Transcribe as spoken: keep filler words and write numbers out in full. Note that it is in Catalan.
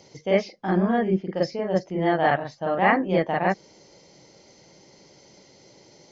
consisteix en una edificació destinada a restaurant i a terrassa.